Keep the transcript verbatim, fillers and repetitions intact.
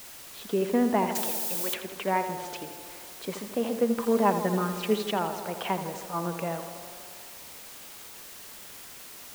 She gave him a basket in which were the dragon's teeth, just as they had been pulled out of the monster's jaws by Cadmus long ago.